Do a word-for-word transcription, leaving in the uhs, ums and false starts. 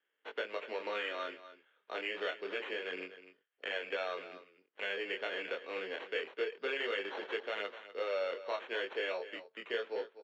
spend much more money on on user acquisition, and and um, and I think they kind of ended up owning that space. But but anyway, this is just kind of uh, cautionary tale. Be, be careful